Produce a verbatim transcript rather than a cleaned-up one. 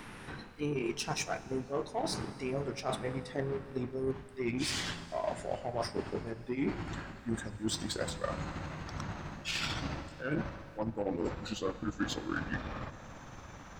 They charge by labor cost. They want to charge maybe ten labor days uh, for how much work per man day. You can use this as well. And one dollar, which is a prefix already.